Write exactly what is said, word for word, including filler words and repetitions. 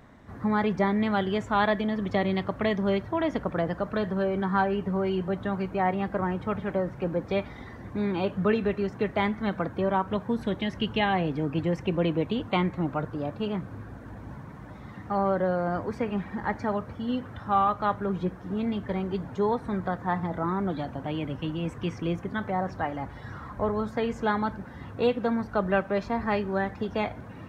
हमारी जानने वाली है। सारा दिन उस बेचारी ने कपड़े धोए, थोड़े से कपड़े थे, कपड़े धोए, नहाई धोई, बच्चों की तैयारियां करवाई, छोटे छोटे उसके बच्चे। एक बड़ी बेटी उसकी टेंथ में पढ़ती है, और आप लोग खुद सोचें उसकी क्या एज होगी जो उसकी बड़ी बेटी टेंथ में पढ़ती है, ठीक है। और उसे अच्छा वो ठीक ठाक, आप लोग यकीन नहीं करेंगे, जो सुनता था हैरान हो जाता था। ये देखिए, ये इसकी स्लीव्स कितना प्यारा स्टाइल है। और वो सही सलामत, एकदम उसका ब्लड प्रेशर हाई हुआ है, ठीक है,